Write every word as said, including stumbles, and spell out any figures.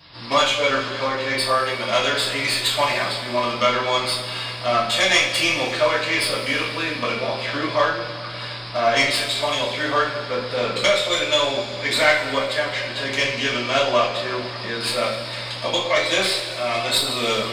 Much better for color case hardening than others. eighty-six twenty has to be one of the better ones. Um, ten eighteen will color case up beautifully, but it won't through harden. Uh, eighty-six twenty will through harden, but uh, the best way to know exactly what temperature to take any given metal up to is uh, a book like this. Uh, this is a